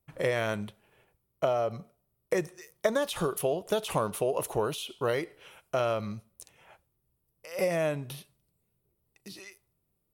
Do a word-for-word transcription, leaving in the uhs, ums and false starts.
And um, it, and that's hurtful. That's harmful, of course, right? Um, and